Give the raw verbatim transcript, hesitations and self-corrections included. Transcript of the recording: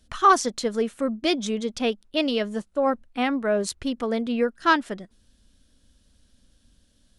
positively forbid you to take any of the Thorpe Ambrose people into your confidence.